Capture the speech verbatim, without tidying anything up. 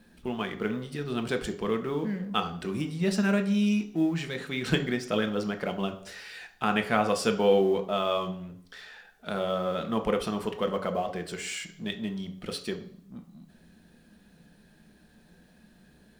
Spolu mají první dítě, to zemře při porodu hmm. a druhý dítě se narodí už ve chvíli, kdy Stalin vezme Kremle a nechá za sebou um, uh, no, podepsanou fotku a dva kabáty, což n- není prostě